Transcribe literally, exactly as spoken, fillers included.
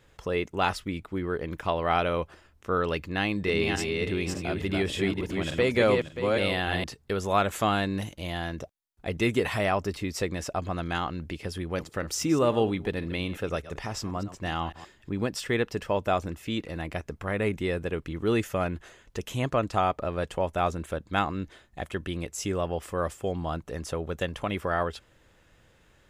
played last week. We were in Colorado for like nine days nine doing days. a video shoot with Winnebago, and it was a lot of fun. And I did get high altitude sickness up on the mountain because we went from sea level. We've been in Maine for like the past month now. We went straight up to twelve thousand feet, and I got the bright idea that it would be really fun to camp on top of a twelve thousand foot mountain after being at sea level for a full month. And so within twenty-four hours,